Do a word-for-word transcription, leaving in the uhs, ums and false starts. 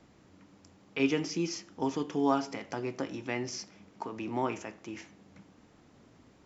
agencies also told us that targeted events could be more effective